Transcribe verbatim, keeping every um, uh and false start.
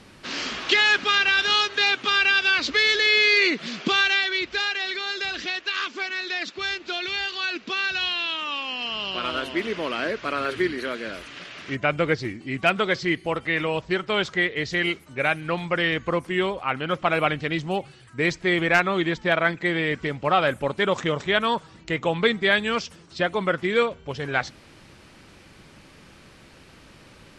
¡Qué paradón de Paradashvili para evitar el gol del Getafe en el descuento! Luego al palo. Paradashvili mola, ¿eh? Paradashvili se va a quedar. Y tanto que sí, y tanto que sí, porque lo cierto es que es el gran nombre propio, al menos para el valencianismo, de este verano y de este arranque de temporada. El portero georgiano que con veinte años se ha convertido pues en las